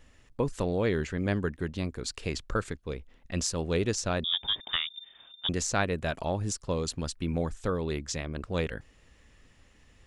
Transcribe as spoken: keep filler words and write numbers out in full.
Both the lawyers remembered Gurdyenko's case perfectly, and so laid aside and decided that all his clothes must be more thoroughly examined later.